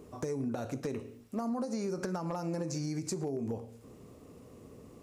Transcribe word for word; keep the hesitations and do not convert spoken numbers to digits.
ഉണ്ടാക്കി തരും. നമ്മുടെ ജീവിതത്തിൽ നമ്മൾ അങ്ങനെ ജീവിച്ചു പോകുമ്പോൾ